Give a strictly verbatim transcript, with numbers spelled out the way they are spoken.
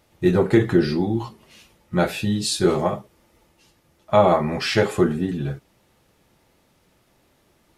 Et dans quelques jours, ma fille sera… Ah! mon cher Folleville !